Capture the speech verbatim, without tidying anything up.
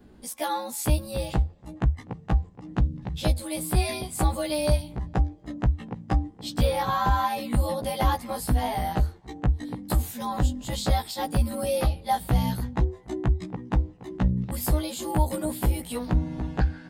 jusqu'à enseigner. J'ai tout laissé s'envoler. Je déraille, lourde est l'atmosphère. Tout flanche, je cherche à dénouer l'affaire. Où sont les jours où nous fuguions?